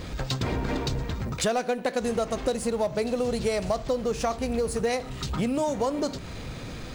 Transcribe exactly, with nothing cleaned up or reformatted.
ಜಲಕಂಟಕದಿಂದ ತತ್ತರಿಸಿರುವ ಬೆಂಗಳೂರಿಗೆ ಮತ್ತೊಂದು ಶಾಕಿಂಗ್ ನ್ಯೂಸ್ ಇದೆ. ಇನ್ನೂ ಒಂದು